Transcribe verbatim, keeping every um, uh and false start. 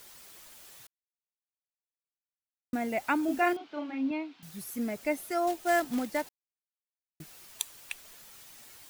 Mele amuganu to menye dusime kese ofe moja